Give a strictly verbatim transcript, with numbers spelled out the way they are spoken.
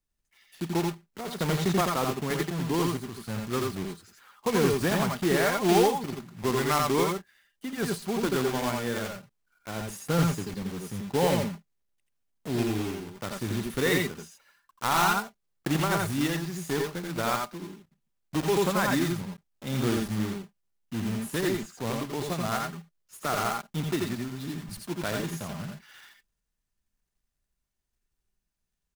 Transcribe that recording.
ficou praticamente empatado com ele com doze por cento das buscas. Romeu Zema, que é o outro governador que disputa de alguma maneira a distância, digamos assim, com o Tarcísio de Freitas, a primazia de ser o candidato do bolsonarismo em dois mil e vinte e seis, quando o Bolsonaro estará impedido de disputar a eleição, né?